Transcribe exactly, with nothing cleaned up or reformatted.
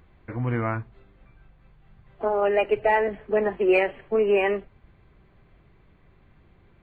¿Cómo le va? Hola, ¿qué tal? Buenos días, muy bien.